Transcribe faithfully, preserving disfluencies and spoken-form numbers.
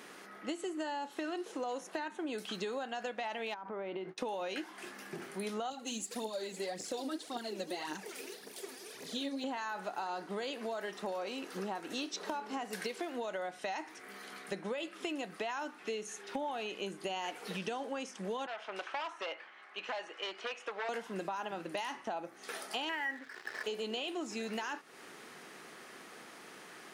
This is the Fill and Flow Spat from Yukido, another battery-operated toy. We love these toys. They are so much fun in the bath. Here we have a great water toy. We have each cup has a different water effect. The great thing about this toy is that you don't waste water from the faucet because it takes the water from the bottom of the bathtub, and it enables you not